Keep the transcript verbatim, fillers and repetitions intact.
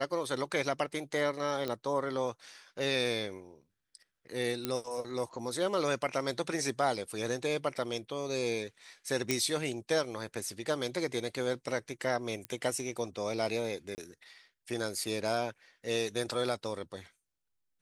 a conocer lo que es la parte interna de la torre, los, eh, eh, lo- los, ¿cómo se llaman? Los departamentos principales. Fui gerente de departamento de servicios internos específicamente, que tiene que ver prácticamente casi que con todo el área de, de- de financiera eh, dentro de la torre, pues.